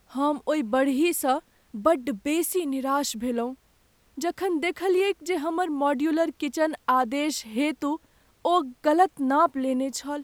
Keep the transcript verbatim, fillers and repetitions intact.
हम ओहि बढ़हीसँ बड्ड बेसी निराश भेलहुँ जखन देखलियैक जे हमर मॉड्यूलर किचन आदेश हेतु ओ गलत नाप लेने छल।